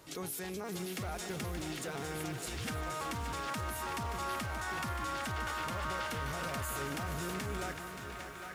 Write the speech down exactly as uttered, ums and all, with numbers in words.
तो से नहीं बात होई जान, तोहरा से नहीं मुलाकात।